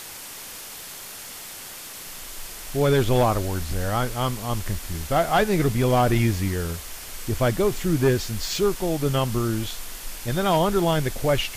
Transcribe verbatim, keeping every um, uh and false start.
Boy, there's a lot of words there. I, I'm, I'm confused. I, I think it'll be a lot easier if I go through this and circle the numbers, and then I'll underline the question